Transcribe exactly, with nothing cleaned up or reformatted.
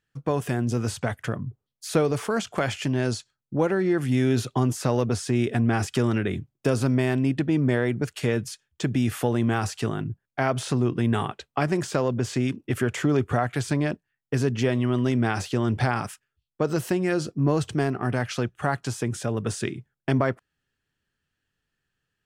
both ends of the spectrum. So the first question is, what are your views on celibacy and masculinity? Does a man need to be married with kids to be fully masculine? Absolutely not. I think celibacy, if you're truly practicing it, is a genuinely masculine path. But the thing is, most men aren't actually practicing celibacy. And by